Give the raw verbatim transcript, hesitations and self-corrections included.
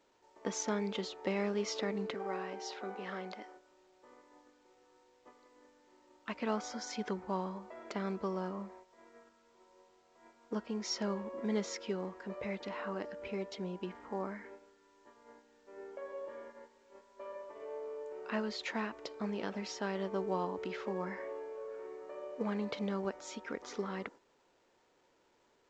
the sun just barely starting to rise from behind it. I could also see the wall down below, looking so minuscule compared to how it appeared to me before. I was trapped on the other side of the wall before, wanting to know what secrets lied